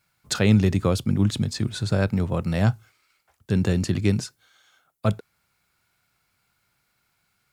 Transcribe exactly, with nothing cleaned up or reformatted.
træne lidt, ikke også, men ultimativt, så, så er den jo, hvor den er, den der intelligens. Og